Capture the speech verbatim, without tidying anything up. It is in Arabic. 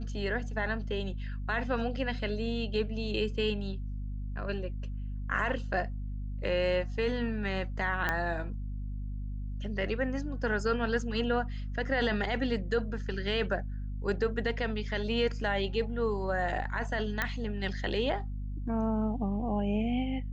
انتي روحتي في عالم تاني. وعارفة ممكن اخليه يجيب لي ايه تاني؟ اقولك. عارفة آه فيلم بتاع آه كان تقريبا اسمه طرزان ولا اسمه ايه، اللي هو فاكرة لما قابل الدب في الغابة، والدب ده كان بيخليه يطلع يجيب له آه عسل نحل من الخلية. اه اه اه ياه